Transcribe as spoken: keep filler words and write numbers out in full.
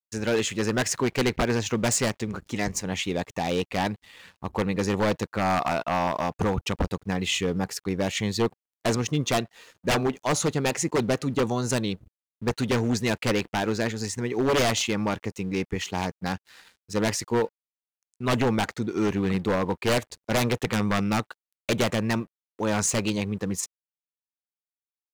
és ugye azért mexikói kerékpározásról beszéltünk a kilencvenes évek tájékán, akkor még azért voltak a, a, a pro csapatoknál is mexikói versenyzők. Ez most nincsen, de amúgy az, hogyha Mexikót be tudja vonzani, be tudja húzni a kerékpározás, az szerintem egy óriási ilyen marketing lépés lehetne. Azért Mexikó nagyon meg tud őrülni dolgokért, rengetegen vannak, egyáltalán nem olyan szegények, mint amit